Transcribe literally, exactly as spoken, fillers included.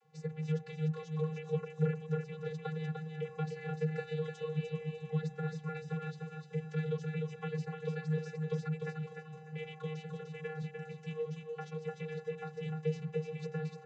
Servicios clínicos con mejor reputación de España. En base a cerca de ocho mil muestras realizadas entre los principales actores del sector sanitario, médicos, enfermeras, directivos, asociaciones de pacientes y periodistas,